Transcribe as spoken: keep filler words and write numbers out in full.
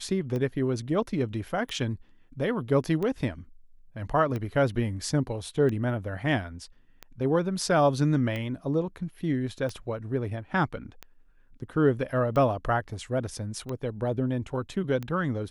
perceived that if he was guilty of defection, they were guilty with him, and partly because, being simple, sturdy men of their hands, they were themselves in the main a little confused as to what really had happened. The crew of the Arabella practiced reticence with their brethren in Tortuga during those